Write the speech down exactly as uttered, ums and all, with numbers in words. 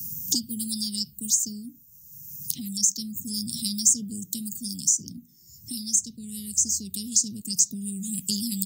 কী পরিমাণে রাগ করছিল। হার্নেসটা আমি খুলে হার্নেসের বেল্টটা আমি খুলে নিয়েছিলাম, হার্নেসটা পরে রাখছি সোয়েটার হিসেবে কাজ করে ওর এই হার্নেস